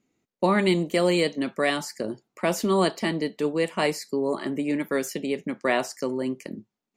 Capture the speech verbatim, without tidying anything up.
Born in Gilead, Nebraska, Presnell attended DeWitt High School and the University of Nebraska-Lincoln.